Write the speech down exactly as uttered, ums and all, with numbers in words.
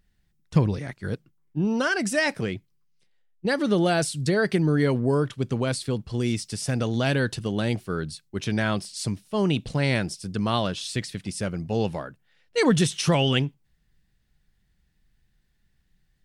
totally accurate. Not exactly. Nevertheless, Derek and Maria worked with the Westfield police to send a letter to the Langfords, which announced some phony plans to demolish six fifty-seven Boulevard. They were just trolling.